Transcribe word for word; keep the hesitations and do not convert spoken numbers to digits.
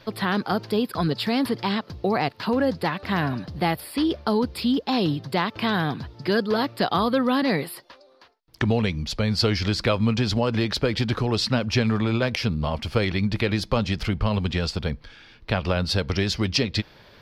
Time updates on the Transit app or at cota dot com. That's C O T A dot com. Good luck to all the runners. Good morning. Spain's socialist government is widely expected to call a snap general election after failing to get its budget through Parliament yesterday. Catalan separatists rejected